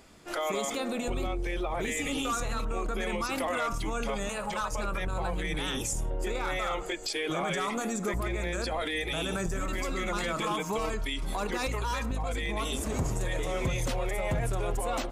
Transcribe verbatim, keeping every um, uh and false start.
Face cam video में basically आप लोगों का मेरे माइनक्राफ्ट वर्ल्ड में क्लास करना पड़ने वाला है मैच। तो यार मैं जाऊंगा इस गुफा के अंदर, पहले मैं जरूर माइनक्राफ्ट वर्ल्ड। और गाइस आज मेरे पास एक बहुत सही चीज है।